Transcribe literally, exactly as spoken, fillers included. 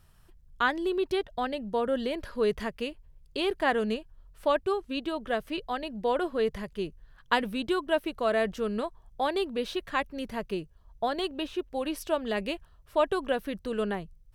Unlimited অনেক বড় length হয়ে থাকে, এর কারণে ফটো ভিডিওগ্রাফি অনেক বড় হয়ে থাকে, আর ভিডিওগ্রাফি করার জন্য অনেক বেশি খাটনি থাকে, অনেক বেশি পরিশ্রম লাগে ফটোগ্রাফির তুলনায়।